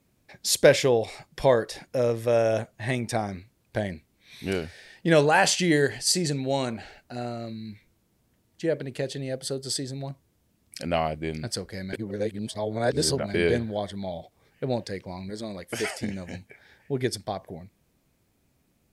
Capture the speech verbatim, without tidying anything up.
special part of uh, Hang Time, Payne. Yeah. You know, last year, season one, um, did you happen to catch any episodes of season one? No, I didn't. That's okay, man. When I just yeah. been watch them all. It won't take long. There's only like fifteen of them. We'll get some popcorn.